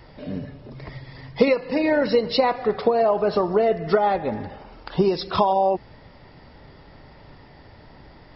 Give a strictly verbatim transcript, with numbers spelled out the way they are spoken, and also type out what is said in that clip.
He appears in chapter twelve as a red dragon. He is called